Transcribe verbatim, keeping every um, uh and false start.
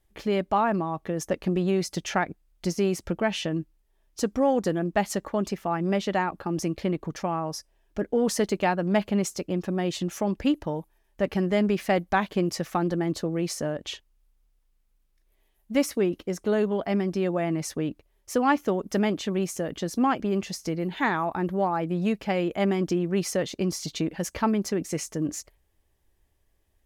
clear biomarkers that can be used to track disease progression, to broaden and better quantify measured outcomes in clinical trials, but also to gather mechanistic information from people that can then be fed back into fundamental research. This week is Global M N D Awareness Week, so I thought dementia researchers might be interested in how and why the U K M N D Research Institute has come into existence